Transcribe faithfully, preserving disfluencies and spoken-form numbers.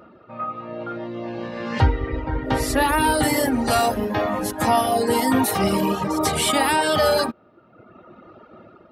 Silent love calling faith to shadow.